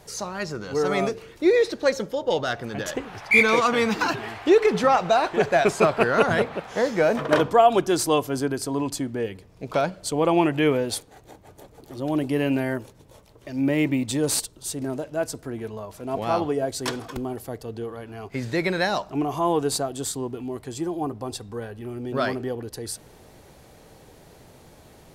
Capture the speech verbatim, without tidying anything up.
size of this. We're, I mean, uh, you used to play some football back in the day. You know, I mean, that, you could drop back with that sucker. All right, very good. Now the problem with this loaf is that it's a little too big. Okay. So what I want to do is, is I want to get in there and maybe just, see now that, that's a pretty good loaf. And I'll wow. probably actually, as a matter of fact, I'll do it right now. He's digging it out. I'm going to hollow this out just a little bit more because you don't want a bunch of bread. You know what I mean? Right. You want to be able to taste it.